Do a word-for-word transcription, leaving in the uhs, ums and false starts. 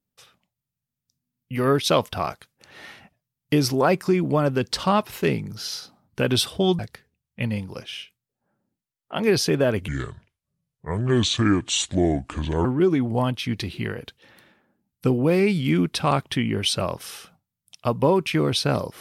your self-talk, is likely one of the top things that is holding back in English. I'm going to say that again. I'm going to say it slow because I really want you to hear it. The way you talk to yourself about yourself